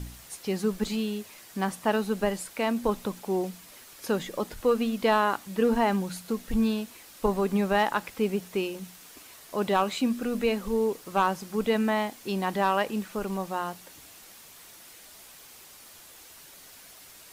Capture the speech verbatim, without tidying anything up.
stězubří na Starozuberském potoku, což odpovídá druhému stupni povodňové aktivity. O dalším průběhu vás budeme i nadále informovat.